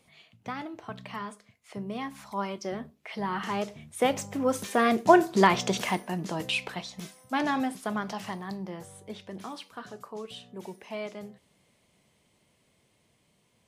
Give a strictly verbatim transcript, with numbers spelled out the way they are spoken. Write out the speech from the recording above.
deinem Podcast für mehr Freude, Klarheit, Selbstbewusstsein und Leichtigkeit beim Deutschsprechen. Mein Name ist Samantha Fernandes. Ich bin Aussprachecoach, Logopädin.